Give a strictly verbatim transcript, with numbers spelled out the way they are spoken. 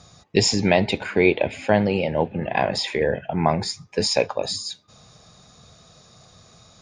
This is meant to create a friendly and open atmosphere amongst the cyclists.